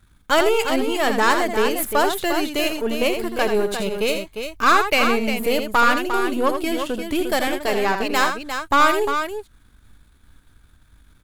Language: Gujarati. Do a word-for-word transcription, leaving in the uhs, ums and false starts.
અને અહીં અદાલતે સ્પષ્ટ રીતે ઉલ્લેખ કર્યો છે કે આ ટેનેન્ટ્સે પાણીનું યોગ્ય શુદ્ધિકરણ કર્યા વિના પાણી